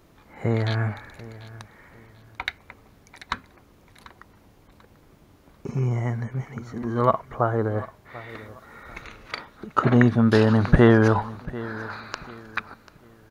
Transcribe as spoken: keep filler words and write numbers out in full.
thì yeah, there's a lot of play there. It could even be an Imperial.